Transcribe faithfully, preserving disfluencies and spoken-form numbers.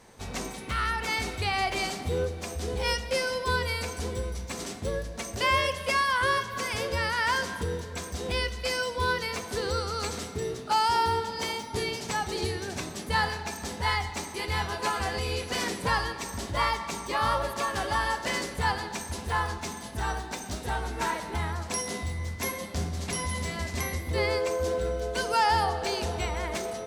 Out and get it if you want it. Make your heart sing out if you want it to. Only think of you. Tell him that you're never gonna leave him. Tell him that you're always gonna love him. Tell him, tell him, tell him, tell him right now. Ever since the world began,